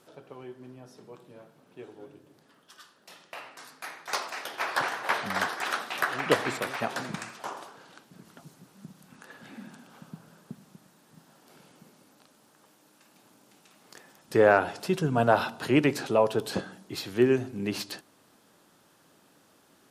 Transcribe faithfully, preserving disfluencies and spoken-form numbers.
Который меня сегодня переводит. Doch, bis auf, ja. Der Titel meiner Predigt lautet: Ich will nicht